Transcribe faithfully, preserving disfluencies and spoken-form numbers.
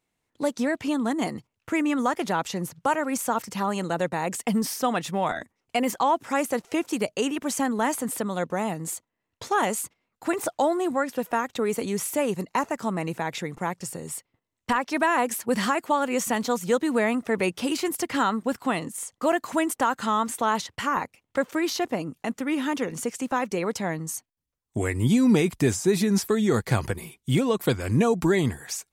Like European linen, premium luggage options, buttery soft Italian leather bags, and so much more. And is all priced at fifty to eighty percent less than similar brands. Plus, Quince only works with factories that use safe and ethical manufacturing practices. Pack your bags with high-quality essentials you'll be wearing for vacations to come with Quince. Go to quince.com slash pack for free shipping and three sixty-five day returns. When you make decisions for your company, you look for the no-brainers.